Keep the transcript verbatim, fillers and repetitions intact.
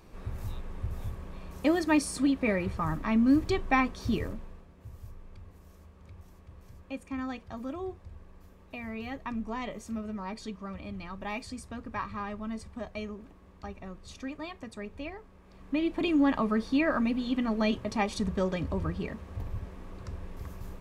It was my sweet berry farm. I moved it back here. It's kind of like a little area. I'm glad some of them are actually grown in now, but I actually spoke about how I wanted to put a like a street lamp that's right there. Maybe putting one over here, or maybe even a light attached to the building over here.